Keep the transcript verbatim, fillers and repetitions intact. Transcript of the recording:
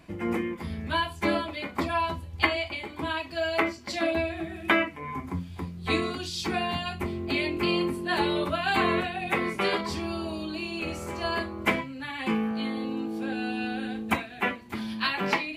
My stomach drops and my guts churn. You shrug and it's the worst to truly stuck the knife in first. I cheated.